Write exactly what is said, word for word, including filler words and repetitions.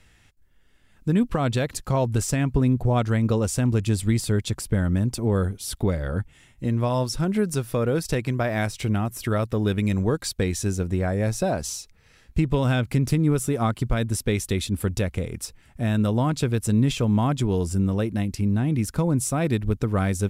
The new project, called the Sampling Quadrangle Assemblages Research Experiment, or SQUARE, involves hundreds of photos taken by astronauts throughout the living and work spaces of the I S S. People have continuously occupied the space station for decades, and the launch of its initial modules in the late nineteen nineties coincided with the rise of